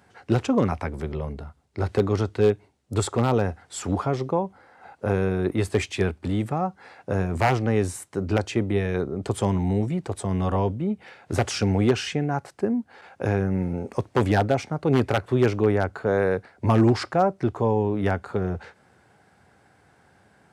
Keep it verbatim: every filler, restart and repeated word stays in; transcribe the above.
Dlaczego ona tak wygląda? Dlatego, że ty doskonale słuchasz go, jesteś cierpliwa, ważne jest dla ciebie to, co on mówi, to, co on robi, zatrzymujesz się nad tym, odpowiadasz na to, nie traktujesz go jak maluszka, tylko jak